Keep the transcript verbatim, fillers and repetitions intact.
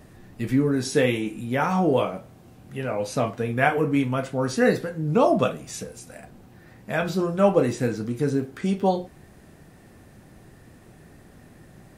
If you were to say Yahweh, you know, something, that would be much more serious. But nobody says that. Absolutely nobody says it, because if people